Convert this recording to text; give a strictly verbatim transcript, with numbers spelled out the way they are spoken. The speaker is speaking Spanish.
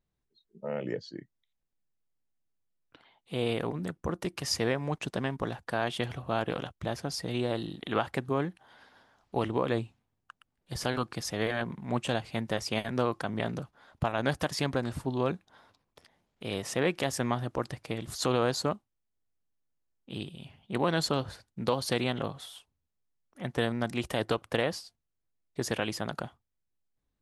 personal y así. Eh, un deporte que se ve mucho también por las calles, los barrios, las plazas sería el, el básquetbol o el vóley. Es algo que se ve mucho la gente haciendo, cambiando. Para no estar siempre en el fútbol, eh, se ve que hacen más deportes que el- solo eso. Y, y bueno, esos dos serían los, entre una lista de top tres que se realizan acá.